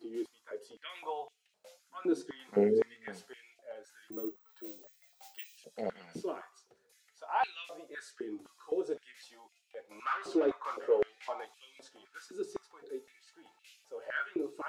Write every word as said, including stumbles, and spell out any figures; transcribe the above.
U S B Type-C dongle on the screen using the S Pen as the remote to get slides. So I love the S Pen because it gives you that mouse-like control on a phone screen. This is a six point eight inch screen, so having a five